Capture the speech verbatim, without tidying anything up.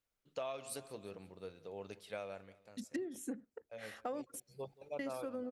Daha ucuza kalıyorum burada dedi. Orada kira vermektense. Ciddi misin? Evet. Ama Neyse, bu oteller şey daha ucuz. sorunu